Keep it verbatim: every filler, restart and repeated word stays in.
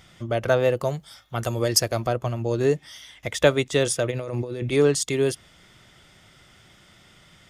பெட்டராகவே இருக்கும் மற்ற மொபைல்ஸை கம்பேர் பண்ணும்போது. எக்ஸ்ட்ரா ஃபீச்சர்ஸ் அப்படின்னு வரும்போது டியூவல் ஸ்டீரியோ